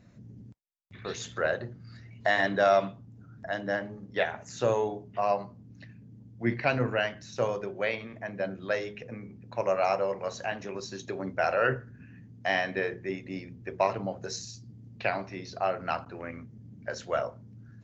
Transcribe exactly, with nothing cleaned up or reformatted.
per spread. And um, and then, yeah, so um, we kind of ranked, so the Wayne and then Lake and Colorado, Los Angeles is doing better. And uh, the, the, the bottom of the counties are not doing as well.